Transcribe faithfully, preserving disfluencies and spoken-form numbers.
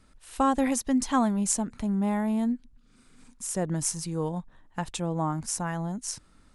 "Father has been telling me something, Marian," said Missus Yule, after a long silence.